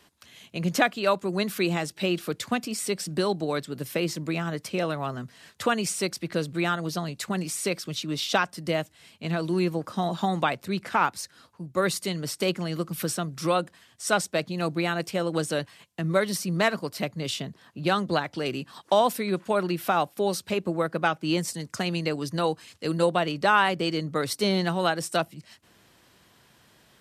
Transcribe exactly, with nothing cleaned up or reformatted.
In Kentucky, Oprah Winfrey has paid for twenty-six billboards with the face of Breonna Taylor on them. twenty-six because Breonna was only twenty-six when she was shot to death in her Louisville home by three cops who burst in mistakenly looking for some drug suspect. You know, Breonna Taylor was an emergency medical technician, a young black lady. All three reportedly filed false paperwork about the incident, claiming there was no, there, nobody died, they didn't burst in, a whole lot of stuff.